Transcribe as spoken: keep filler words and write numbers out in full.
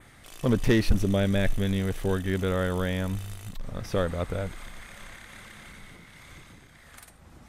limitations of my Mac Mini with four gigabit RAM. Uh, sorry about that.